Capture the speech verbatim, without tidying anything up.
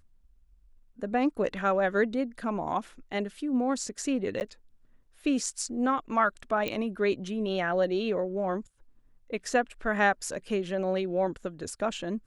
The banquet, however, did come off, and a few more succeeded it, feasts not marked by any great geniality or warmth, except perhaps occasionally warmth of discussion.